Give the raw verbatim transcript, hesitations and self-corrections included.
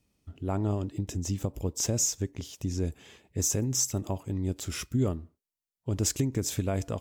langer und intensiver Prozess, wirklich diese Essenz dann auch in mir zu spüren. Und das klingt jetzt vielleicht auch